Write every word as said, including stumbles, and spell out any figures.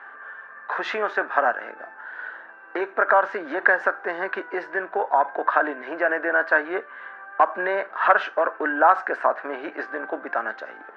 खुशियों से भरा रहेगा। एक प्रकार से ये कह सकते हैं कि इस दिन को आपको खाली नहीं जाने देना चाहिए, अपने हर्ष और उल्लास के साथ में ही इस दिन को बिताना चाहिए।